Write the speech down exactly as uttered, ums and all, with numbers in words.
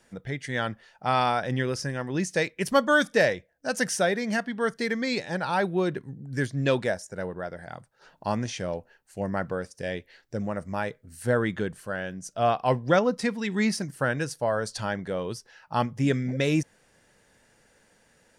the Patreon, uh, and you're listening on release day, it's my birthday. That's exciting. Happy birthday to me. And I would, there's no guest that I would rather have on the show for my birthday than one of my very good friends, uh, a relatively recent friend as far as time goes, um, the amazing